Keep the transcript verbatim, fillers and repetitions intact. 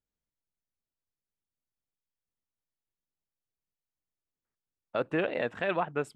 قلت له يعني تخيل واحده